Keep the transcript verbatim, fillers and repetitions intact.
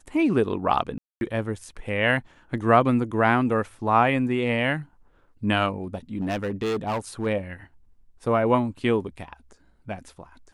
Stay, little robin, do you ever spare a grub on the ground or fly in the air? No, that you never did, I'll swear. So I won't kill the cat, that's flat.